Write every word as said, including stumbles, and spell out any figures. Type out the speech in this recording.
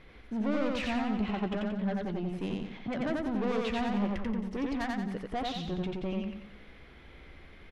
It's really trying to have a drunken husband, you see, and it must be really trying to have twins three times in succession, don't you think?